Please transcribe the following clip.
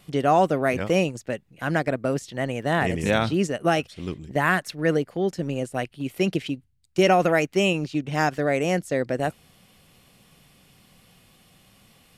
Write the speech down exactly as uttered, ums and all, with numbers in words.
did all the right yep. things, but I'm not going to boast in any of that. It's yeah. Jesus. Like, Absolutely. That's really cool to me. Is like, you think if you did all the right things, you'd have the right answer, but that's